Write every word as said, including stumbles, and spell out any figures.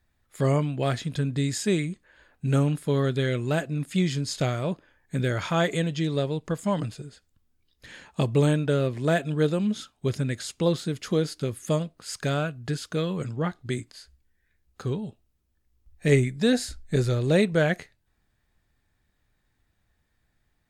From Washington, D C, known for their Latin fusion style and their high energy level performances. A blend of Latin rhythms with an explosive twist of funk, ska, disco, and rock beats. Cool. Hey, this is a laid back